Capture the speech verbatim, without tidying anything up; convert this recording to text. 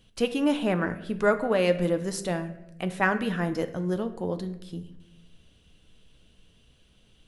Taking a hammer, he broke away a bit of the stone and found behind it a little golden key.